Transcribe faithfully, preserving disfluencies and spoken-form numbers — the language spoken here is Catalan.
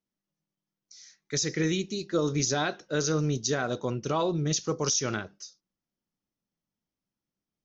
Que s'acrediti que el visat és el mitjà de control més proporcionat.